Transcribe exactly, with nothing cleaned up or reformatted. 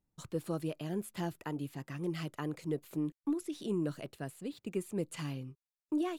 Doch bevor wir ernsthaft an die Vergangenheit anknüpfen, muss ich Ihnen noch etwas Wichtiges mitteilen. Ja,